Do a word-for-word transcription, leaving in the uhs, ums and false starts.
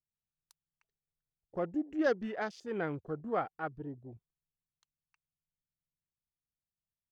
Kwadu dua bi ase na nkwadu a abere gu.